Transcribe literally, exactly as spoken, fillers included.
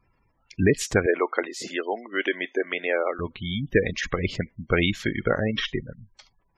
Letztere Lokalisierung würde mit der Mineralogie der entsprechenden Briefe übereinstimmen.